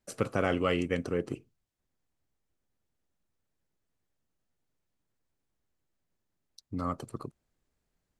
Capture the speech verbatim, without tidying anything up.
despertar algo ahí dentro de ti. No te preocupes.